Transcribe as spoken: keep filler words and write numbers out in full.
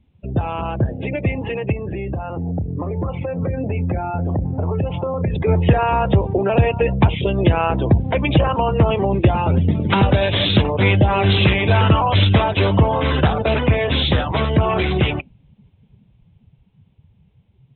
Zinedine, Zinedine Zidane, ma mi passa è vendicato, per quel gesto disgraziato, una rete ha segnato, e vinciamo noi mondiali. Adesso ridacci la nostra Gioconda, perché siamo noi.